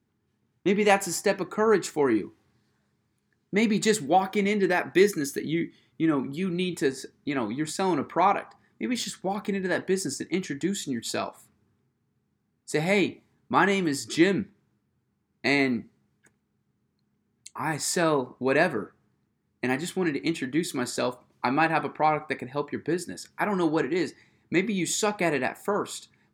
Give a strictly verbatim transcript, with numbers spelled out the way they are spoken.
Maybe that's a step of courage for you. Maybe just walking into that business that you, you know, you need to, you know, you're selling a product. Maybe it's just walking into that business and introducing yourself. Say, hey, my name is Jim, and I sell whatever, and I just wanted to introduce myself. I might have a product that can help your business. I don't know what it is. Maybe you suck at it at first,